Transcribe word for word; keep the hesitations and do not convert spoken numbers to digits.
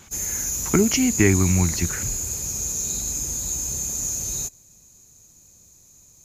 Включи первый мультик.